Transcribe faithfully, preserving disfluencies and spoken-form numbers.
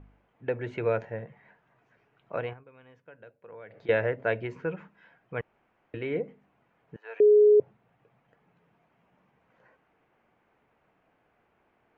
W C बात है। और यहाँ पे मैंने इसका डक प्रोवाइड किया है ताकि सिर्फ के लिए जरूरी